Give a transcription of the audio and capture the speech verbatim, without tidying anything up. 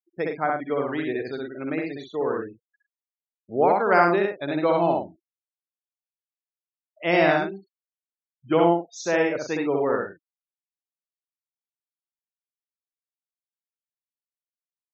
take time to go and read it. It's an amazing story. Walk around it and then go home. And don't say a single word.